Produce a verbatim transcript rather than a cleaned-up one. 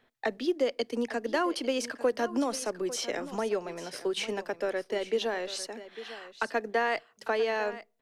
Обида — это не когда у тебя есть какое-то одно событие, в моем именно случае, на которое ты обижаешься, а когда твоя